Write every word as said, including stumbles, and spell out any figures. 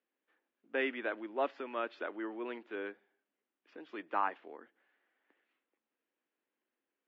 baby that we love so much that we were willing to essentially die for.